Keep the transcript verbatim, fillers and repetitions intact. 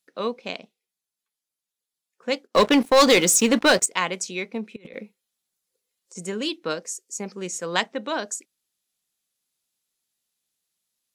OK. Click Open Folder to see the books added to your computer. To delete books, simply select the books